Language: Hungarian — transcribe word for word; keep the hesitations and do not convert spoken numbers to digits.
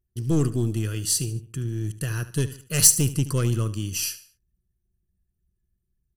burgundiai szintű, tehát esztétikailag is.